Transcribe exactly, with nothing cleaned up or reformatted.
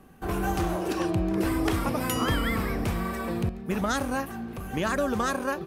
మీరు మారరా, మీ ఆడోళ్ళు మారరా.